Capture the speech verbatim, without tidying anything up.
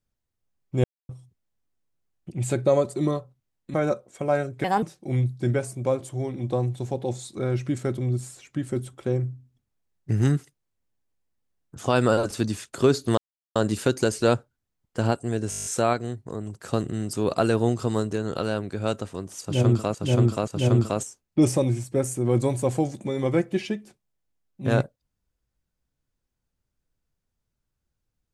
Ja. Ich sag damals immer, Verle- Verleihung gerannt, um den besten Ball zu holen und dann sofort aufs äh, Spielfeld, um das Spielfeld zu claimen. Mhm. Vor allem, als wir die größten waren, die Viertklässler, da hatten wir das Sagen und konnten so alle rumkommandieren und alle haben gehört auf uns. Das war Ja, schon und, krass, war ja, schon und, krass, war ja, schon und krass. das fand ich das Beste, weil sonst davor wurde man immer weggeschickt. Und Ja.